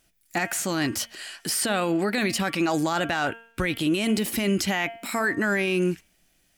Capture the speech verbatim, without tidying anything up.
Excellent. So we're going to be talking a lot about breaking into fintech, partnering.